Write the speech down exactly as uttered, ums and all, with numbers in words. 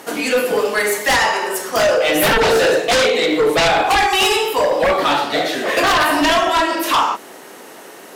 beautiful and wears fabulous clothes. And no one says anything profound or meaningful or contradictory. Because no one talks.